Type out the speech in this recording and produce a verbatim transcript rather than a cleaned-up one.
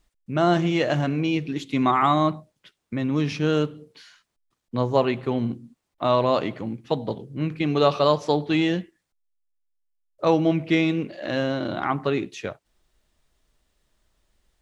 ما هي أهمية الاجتماعات من وجهة نظركم آرائكم؟ تفضلوا. ممكن مداخلات صوتية أو ممكن آه عن طريق تشات.